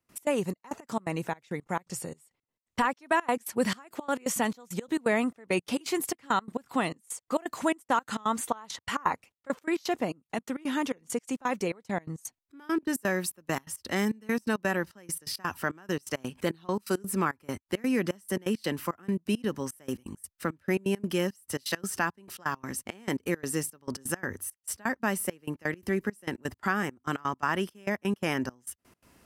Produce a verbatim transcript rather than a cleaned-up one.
safe, and ethical manufacturing practices. Pack your bags with high-quality essentials you'll be wearing for vacations to come with Quince. Go to quince.com slash pack for free shipping and three sixty-five day returns. Mom deserves the best, and there's no better place to shop for Mother's Day than Whole Foods Market. They're your destination for unbeatable savings, from premium gifts to show-stopping flowers and irresistible desserts. Start by saving thirty-three percent with Prime on all body care and candles.